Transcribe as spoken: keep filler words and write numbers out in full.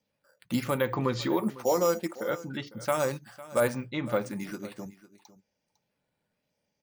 Die von der Kommission vorläufig veröffentlichten Zahlen weisen ebenfalls in diese Richtung.